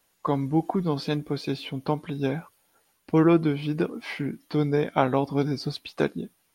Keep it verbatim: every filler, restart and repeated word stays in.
Comme beaucoup d'anciennes possessions templières, Palau-de-Vidre fut donné à l'ordre des Hospitaliers.